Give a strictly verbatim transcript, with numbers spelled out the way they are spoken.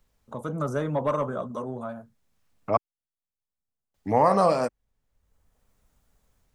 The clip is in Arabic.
ثقافتنا زي ما بره بيقدروها يعني. آه، ما هو انا